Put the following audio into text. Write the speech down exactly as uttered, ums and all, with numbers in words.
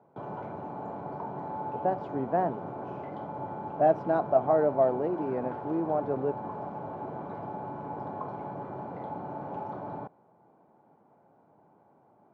But that's revenge. That's not the heart of Our Lady, and if we want to live...